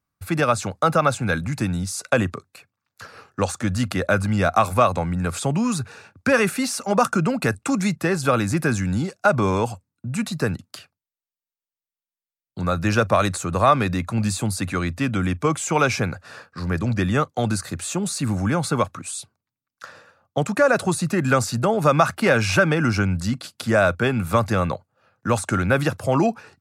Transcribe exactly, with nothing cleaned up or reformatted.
Fédération internationale du tennis à l'époque. Lorsque Dick est admis à Harvard en mille neuf cent douze, père et fils embarquent donc à toute vitesse vers les États-Unis à bord du Titanic. On a déjà parlé de ce drame et des conditions de sécurité de l'époque sur la chaîne. Je vous mets donc des liens en description si vous voulez en savoir plus. En tout cas, l'atrocité de l'incident va marquer à jamais le jeune Dick qui a à peine vingt et un ans. Lorsque le navire prend l'eau,